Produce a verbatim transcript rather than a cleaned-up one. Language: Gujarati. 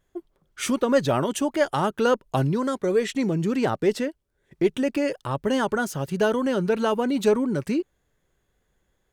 શું તમે જાણો છો કે આ ક્લબ અન્યોના પ્રવેશની મંજૂરી આપે છે? એટલે કે આપણે આપણા સાથીદારોને અંદર લાવવાની જરૂર નથી?